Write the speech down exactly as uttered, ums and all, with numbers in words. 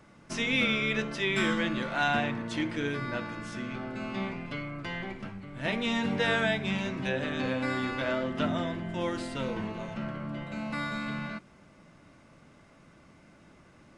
See the tear in your eye that you could not conceive. Hang in there, hang in there, you've held on for so long.